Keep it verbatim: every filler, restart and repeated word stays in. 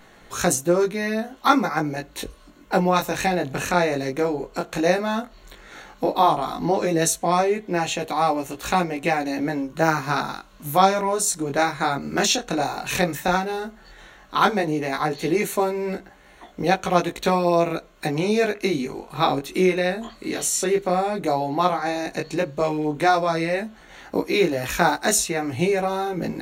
خزدوقة عم عمت أمواثة خانت بخايلة جو إقليمة وآرا مو إلى سبايت ناشت عاوث تخامي قانة من داها فيروس قداها مشقلة خمثانة عمني لي على التليفون ميقرأ دكتور أمير إيو هاوت إيلة يصيبة جو مرعى اتلبة وقاواية وإيلة خا أسيم هيرة من